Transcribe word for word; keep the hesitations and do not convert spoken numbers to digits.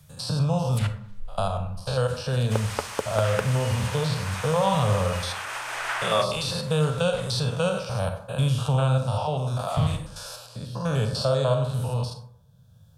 This is northern um, territory in uh, northern Queensland. There are no roads. Oh. It's, they're a dirt, it's a dirt track, and you can run the whole. I mean, it's brilliant. So yeah, I'm looking forward.